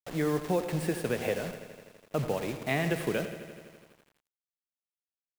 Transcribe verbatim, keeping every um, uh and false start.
Your report consists of a header, a body and a footer.